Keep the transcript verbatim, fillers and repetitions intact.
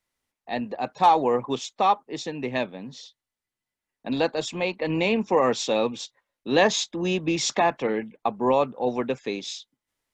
and a tower whose top is in the heavens. And let us make a name for ourselves, lest we be scattered abroad over the face